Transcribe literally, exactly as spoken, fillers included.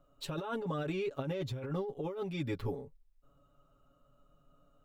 છલાંગ મારી અને ઝરણું ઓળંગી દીધું.